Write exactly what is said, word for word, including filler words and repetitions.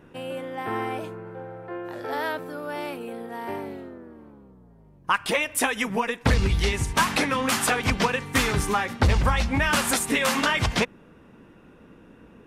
I can't tell you what it really is, I can only tell you what it feels like. And right now it's a steel knife.